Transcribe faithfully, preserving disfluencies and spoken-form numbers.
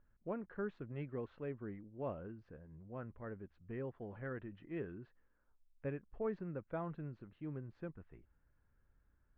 One curse of Negro slavery was, and one part of its baleful heritage is, that it poisoned the fountains of human sympathy.